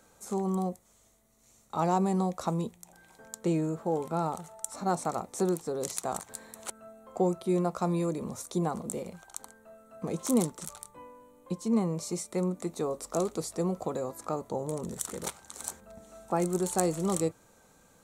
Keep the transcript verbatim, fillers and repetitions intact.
その粗めの紙っていう方がサラサラツルツルした高級な紙よりも好きなので、まあ、いちねんっていちねんシステム手帳を使うとしてもこれを使うと思うんですけど、バイブルサイズの月